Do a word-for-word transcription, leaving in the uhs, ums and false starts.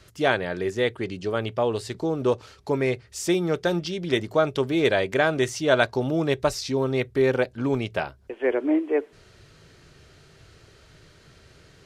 tiene alle esequie di Giovanni Paolo secondo come segno tangibile di quanto vera e grande sia la comune passione per l'unità. È veramente